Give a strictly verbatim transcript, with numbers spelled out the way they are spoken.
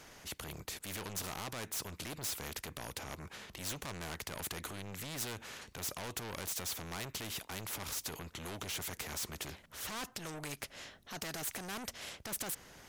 bringt, wie wir unsere Arbeits- und Lebenswelt gebaut haben, die Supermärkte auf der grünen Wiese, das Auto als das vermeintlich einfachste und logische Verkehrsmittel. Fahrtlogik hat er das genannt, dass das